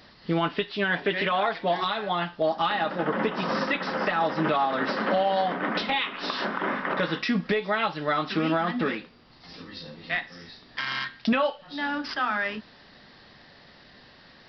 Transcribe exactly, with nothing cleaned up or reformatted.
You want fifteen hundred fifty dollars? Well, I want, well, I have over fifty-six thousand dollars, all cash, because of two big rounds in round two and round three. Yes. Nope. No, sorry.